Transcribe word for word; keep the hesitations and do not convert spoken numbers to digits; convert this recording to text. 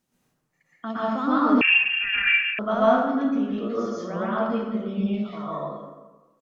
I found the above the people surrounding the communion hall.